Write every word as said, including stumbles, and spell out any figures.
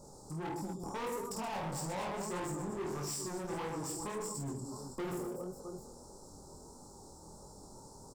You will keep perfect time as long as those leaders are steering the way they're supposed to. But if